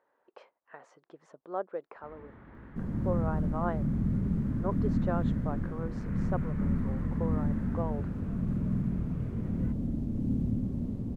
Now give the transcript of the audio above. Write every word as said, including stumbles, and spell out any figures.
acid gives a blood-red colour with chloride of iron, not discharged by corrosive sublimate or chloride of gold.